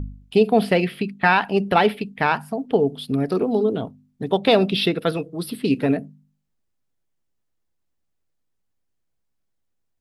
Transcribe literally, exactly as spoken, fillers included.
Quem consegue ficar, entrar e ficar são poucos, não é todo mundo, não. Não é qualquer um que chega, faz um curso e fica, né?